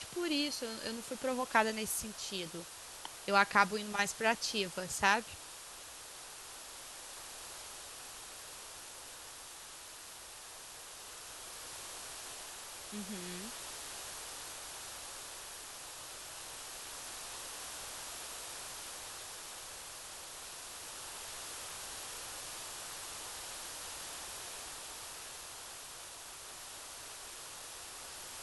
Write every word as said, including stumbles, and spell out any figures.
por isso, eu não fui provocada nesse sentido. Eu acabo indo mais pra ativa, sabe? Uhum.